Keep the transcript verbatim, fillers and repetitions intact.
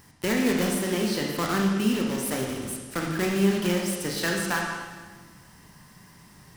They're your destination for unbeatable savings, from premium gifts to show stock.